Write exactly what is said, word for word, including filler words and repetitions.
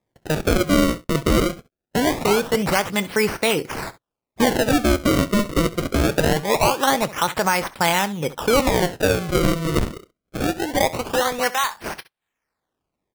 Safe and judgment-free space. We'll outline a customized plan that clearly on your best.